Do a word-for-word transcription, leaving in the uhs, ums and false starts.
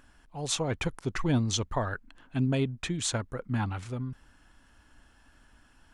Also I took the twins apart and made two separate men of them.